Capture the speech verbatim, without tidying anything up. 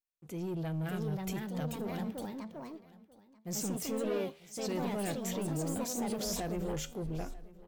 Det gillar när alla tittar på en. Men som tur är så är det bara treorna som lossar i vår skola.